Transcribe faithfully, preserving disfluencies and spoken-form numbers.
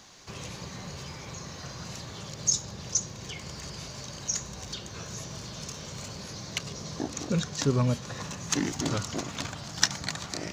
Terus kecil banget. Nah.